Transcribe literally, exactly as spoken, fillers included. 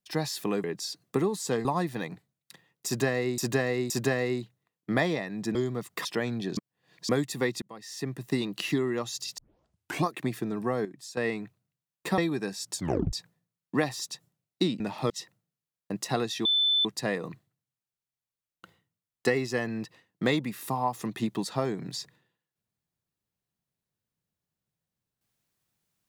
stressful over it, but also livening. Today, today, today may end in the room of strangers, motivated by sympathy and curiosity to pluck me from the road, saying, "Come stay with us tonight, rest, eat in the home, and tell us your, your tale." Day's end may be far from people's homes,